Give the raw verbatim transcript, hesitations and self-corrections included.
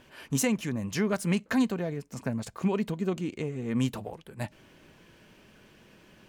にせんきゅうねんじゅうがつみっかに取り上げて使いました曇り時々、えー、ミートボールというね